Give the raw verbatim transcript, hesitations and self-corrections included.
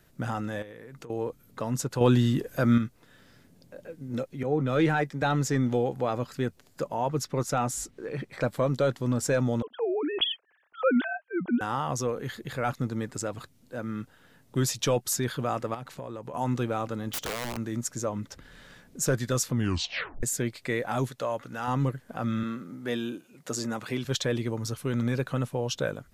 Wir haben äh, hier ganz eine tolle ähm, ja, Neuheit in dem Sinn, wo, wo einfach wird der Arbeitsprozess, ich glaube vor allem dort, wo er sehr monoton ist. Also ich, ich rechne damit, dass einfach ähm, gewisse Jobs sicher werden wegfallen, aber andere werden entstehen und insgesamt sollte das von mir aus Besserung geben, auch für die Arbeitnehmer, ähm, weil das sind einfach Hilfestellungen, die man sich früher nicht vorstellen konnte.